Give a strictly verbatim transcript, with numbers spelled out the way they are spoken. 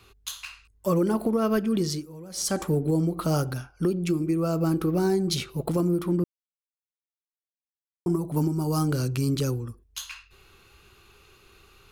Olunaku lw'abajulizi olwa ssatu ogw'omukaaga lujjumbirwa abantu bangi okuva mu bitundu n'okuva mu mawanga ag'enjawulo.